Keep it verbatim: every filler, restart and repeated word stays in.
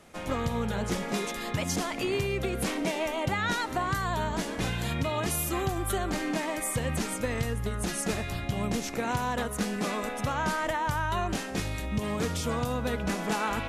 Pronađem ključ, već na ivici nerava. Moje sunce, moj mesec i zvezdice sve, moj muškarac mi otvara. Moj čovek na vrat